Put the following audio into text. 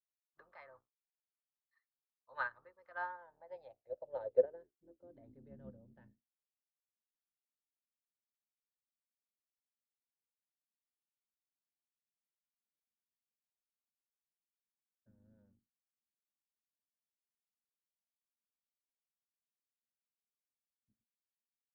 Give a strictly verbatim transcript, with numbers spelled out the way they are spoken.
Đúng cây luôn. Ủa mà không biết mấy cái đó, mấy cái nhạc kiểu không lời kiểu đó, đó nó có đàn trên piano được không ta? Ừ.